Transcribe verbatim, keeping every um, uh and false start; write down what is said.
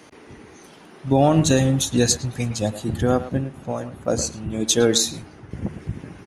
Born James Justin Pinchak, he grew up in Point Pleasant, New Jersey.